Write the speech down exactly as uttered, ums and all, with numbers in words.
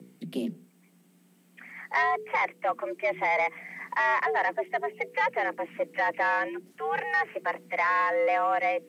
Perché? Uh, certo, con piacere. Uh, allora, questa passeggiata è una passeggiata notturna, si partirà alle ore